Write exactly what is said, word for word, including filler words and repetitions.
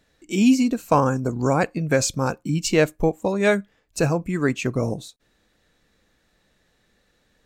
Easy to find the right InvestSmart E T F portfolio to help you reach your goals.